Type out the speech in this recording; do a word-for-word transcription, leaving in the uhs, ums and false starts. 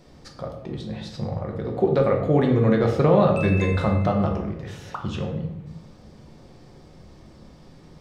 かっていう、ね、質問あるけど、だからコーリングのレガスラは全然簡単な部類です、非常に。